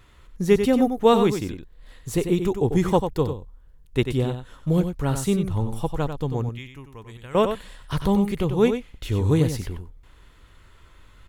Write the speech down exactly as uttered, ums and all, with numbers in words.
যেতিয়া মোক কোৱা হৈছিল যে এইটো অভিশপ্ত, তেতিয়া মই প্ৰাচীন ধ্বংসপ্ৰাপ্ত মন্দিৰটোৰ প্ৰৱেশদ্বাৰত আতংকিত হৈ থিয় হৈ আছিলোঁ।